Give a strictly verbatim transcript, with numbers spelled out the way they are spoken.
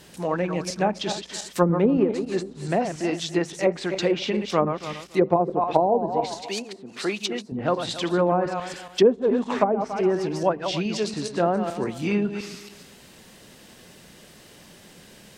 Morning. It's not just from me, it's this message, this exhortation from the Apostle Paul as he speaks and preaches and helps us to realize just who Christ is and what Jesus has done for you